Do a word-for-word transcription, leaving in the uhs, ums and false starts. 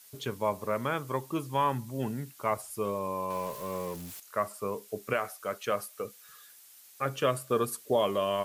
ceva vreme, vreo câțiva ani buni ca să, ca să oprească această, această răscoală